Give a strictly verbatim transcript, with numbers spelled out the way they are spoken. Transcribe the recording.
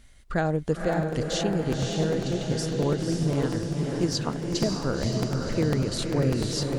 proud of the fact that she had inherited his lordly manner, his hot temper and imperious ways.